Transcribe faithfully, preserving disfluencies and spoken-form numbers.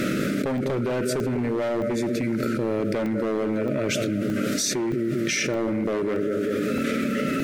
pointed that certainly while visiting uh, then Governor Ashton. See Shalom Berger.